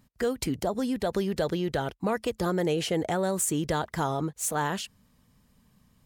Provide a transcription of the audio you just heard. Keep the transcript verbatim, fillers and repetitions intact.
Go to www.market domination l l c dot com slash